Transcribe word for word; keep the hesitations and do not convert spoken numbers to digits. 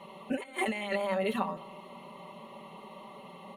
แน่ ๆ ๆ ไม่ได้ท้อง